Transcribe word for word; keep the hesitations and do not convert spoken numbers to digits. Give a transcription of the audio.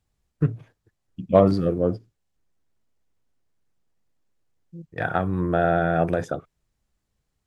بهزر بهزر. يا عم آه، الله يسلمك.